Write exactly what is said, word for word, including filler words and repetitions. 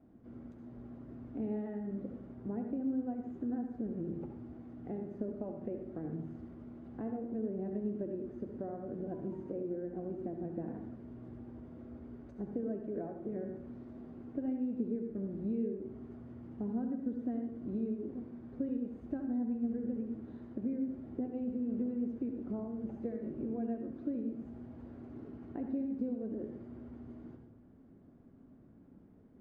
And my family likes to mess with me and so-called fake friends. I don't really have anybody except for Robert who let me stay here and always have my back. I feel like you're out there, but I need to hear from you, one hundred percent you. Please stop having everybody, if you have anything to do with these people calling and staring at you, whatever, please. I can't deal with it.